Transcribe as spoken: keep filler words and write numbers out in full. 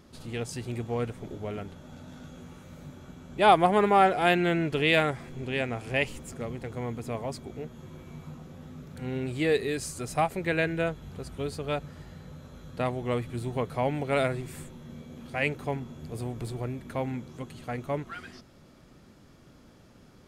Die restlichen Gebäude vom Oberland. Ja, machen wir nochmal einen Dreher, einen Dreher nach rechts, glaube ich. Dann können wir besser rausgucken. Hier ist das Hafengelände, das größere. Da, wo, glaube ich, Besucher kaum relativ reinkommen. Also wo Besucher kaum wirklich reinkommen.